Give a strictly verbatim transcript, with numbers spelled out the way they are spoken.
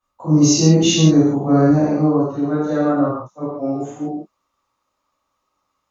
Komisiyo ishinzwe kurwanya ihohoterwa ry'abana bafatwa ku ngufu